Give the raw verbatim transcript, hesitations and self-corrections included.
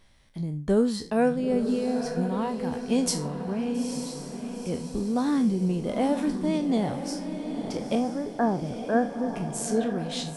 And in those earlier years, when I got into a rage, it blinded me to everything else, to every other earthly consideration.